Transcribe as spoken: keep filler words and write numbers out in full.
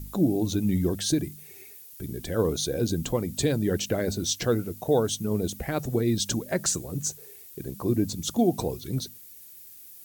schools in New York City. Pignataro says in twenty ten, the Archdiocese charted a course known as Pathways to Excellence. It included some school closings.